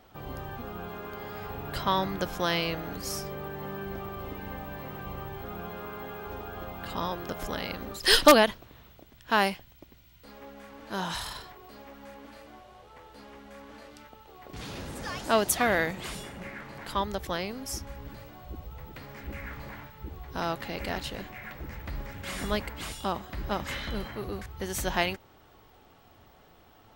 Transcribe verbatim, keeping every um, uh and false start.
Calm the flames. Calm the flames. Oh god! Hi. Ugh. Oh, it's her. Calm the flames? Oh, okay, gotcha. I'm like, oh, oh, ooh, ooh, ooh. Is this the hiding?